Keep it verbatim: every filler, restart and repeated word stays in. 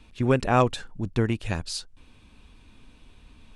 He went out with dirty caps.